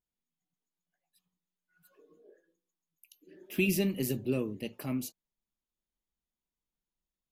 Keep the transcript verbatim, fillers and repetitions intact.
Treason is a blow that comes